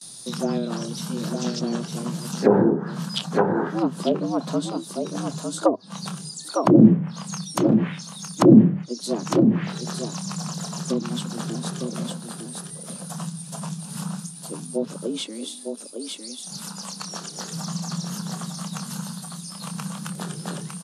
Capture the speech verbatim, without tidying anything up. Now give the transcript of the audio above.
Oh, plate more, toss on, plate more, toss go. Let's go. Exactly, exactly. Don't mess with the beast, don't mess with the beast. Get both the lasers, both the lasers.